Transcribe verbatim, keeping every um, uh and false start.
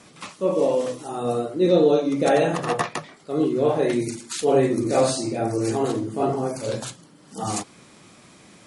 不過誒呢、這個我預計啊，咁如果係我哋唔夠時間，我哋可能唔分開佢啊。